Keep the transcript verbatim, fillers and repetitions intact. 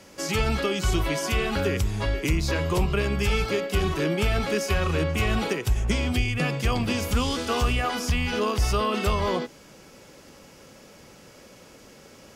Siento insuficiente y ya comprendí que quien te miente se arrepiente. Y mira que aún disfruto y aún sigo solo.